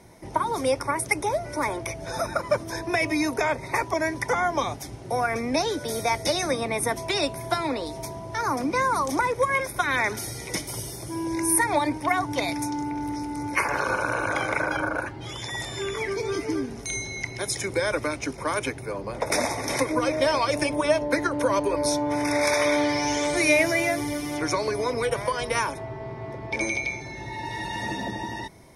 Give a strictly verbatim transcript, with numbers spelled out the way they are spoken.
Follow me across the gangplank. Maybe you've got happening karma. Or maybe that alien is a big phony. Oh no, my worm farm. Someone broke it. That's too bad about your project, Velma. But right now, I think we have bigger problems. The alien? There's only one way to find out.